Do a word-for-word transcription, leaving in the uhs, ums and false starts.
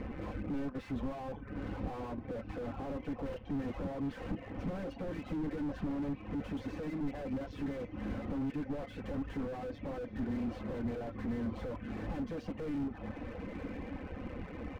nervous as well, um, but uh, I don't think we'll have too many problems. It's minus thirty-two again this morning, which was the same we had yesterday, but we did watch the temperature rise five degrees by mid-afternoon, so anticipating